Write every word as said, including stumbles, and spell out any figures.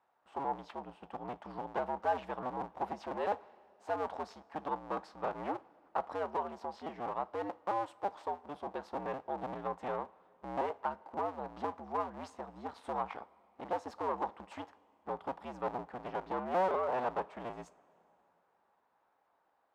son ambition de se tourner toujours davantage vers le monde professionnel. Ça montre aussi que Dropbox va mieux, après avoir licencié, je le rappelle, onze pour cent de son personnel en deux mille vingt et un. Mais à quoi va bien pouvoir lui servir ce rachat ? Eh bien, c'est ce qu'on va voir tout de suite. L'entreprise va donc déjà bien mieux, elle a battu les estimations.